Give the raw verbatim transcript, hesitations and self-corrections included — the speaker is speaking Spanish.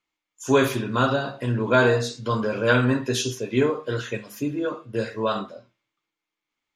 Fue filmada en lugares donde realmente sucedió el genocidio de Ruanda.